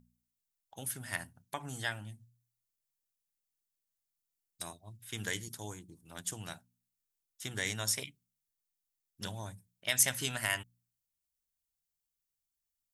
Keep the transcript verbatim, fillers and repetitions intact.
Cũng phim Hàn Park Min Young nhé. Đó, phim đấy thì thôi, nói chung là phim đấy nó sẽ, đúng rồi, em xem phim Hàn.